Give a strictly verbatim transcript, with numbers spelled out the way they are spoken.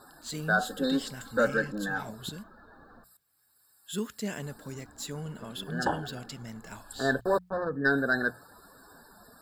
Sehnst du dich nach Nähe zu Hause? Such dir eine Projektion aus unserem Sortiment aus.